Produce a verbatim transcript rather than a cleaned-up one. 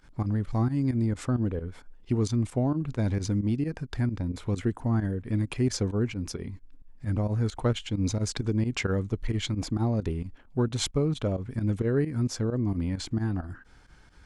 On replying in the affirmative, he was informed that his immediate attendance was required in a case of urgency, and all his questions as to the nature of the patient's malady were disposed of in a very unceremonious manner.